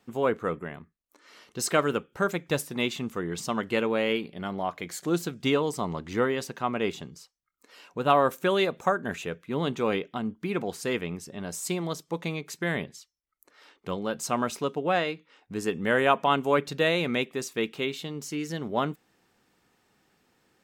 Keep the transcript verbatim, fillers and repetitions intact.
Voy program. Discover the perfect destination for your summer getaway and unlock exclusive deals on luxurious accommodations. With our affiliate partnership, you'll enjoy unbeatable savings and a seamless booking experience. Don't let summer slip away. Visit Marriott Bonvoy today and make this vacation season one